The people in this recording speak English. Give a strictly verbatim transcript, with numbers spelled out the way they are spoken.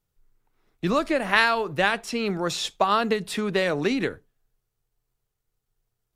You look at how that team responded to their leader.